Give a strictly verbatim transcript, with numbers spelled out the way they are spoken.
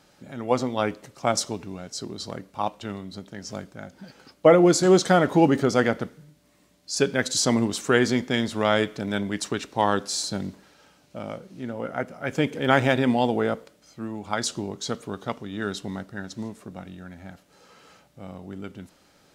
And it wasn't like classical duets. It was like pop tunes and things like that. But it was, it was kind of cool because I got to sit next to someone who was phrasing things right, and then we'd switch parts. And, uh, you know, I, I think, and I had him all the way up through high school, except for a couple of years when my parents moved for about a year and a half. Uh, we lived in